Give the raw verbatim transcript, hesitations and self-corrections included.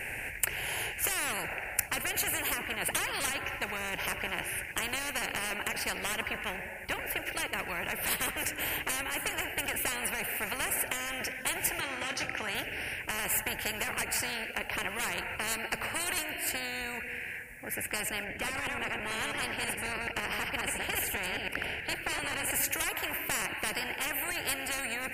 So, adventures in happiness. I like the word happiness. I know that um, actually a lot of people don't seem to like that word, I've found. Um, I think they think it sounds very frivolous, and etymologically uh, speaking, they're actually uh, kind of right. Um, according to, what's this guy's name? Darren McMahon, in his book, uh, Happiness and History, he found that it's a striking fact that in every Indo-European